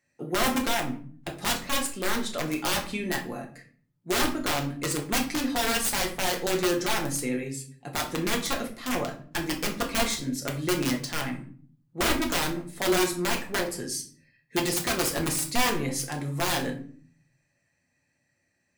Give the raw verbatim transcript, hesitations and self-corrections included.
Well Begun, a podcast launched on the R Q network. Well Begun is a weekly horror sci-fi audio drama series about the nature of power and the implications of linear time. Well Begun follows Mike Walters, who discovers a mysterious and violent